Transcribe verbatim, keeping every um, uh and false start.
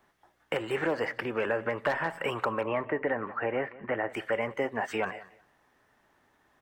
El libro describe las ventajas e inconvenientes de las mujeres de las diferentes naciones.